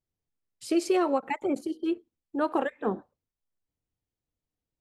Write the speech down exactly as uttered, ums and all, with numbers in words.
Sí, sí, aguacate, sí, sí. No, correcto.